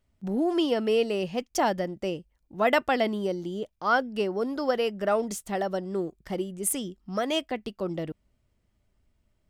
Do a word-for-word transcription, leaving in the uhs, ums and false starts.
ಭೂಮಿಯ ಮೇಲೆ ಹೆಚ್ಚಾದಂತೆ ವಡಪಳನಿಯಲ್ಲಿ ಆಗ್ಗೆ ಒಂದೂವರೆ ಗ್ರೌಂಡ್ ಸ್ಥಳವನ್ನು ಖರೀದಿಸಿ ಮನೆ ಕಟ್ಟಿಕೊಂಡರು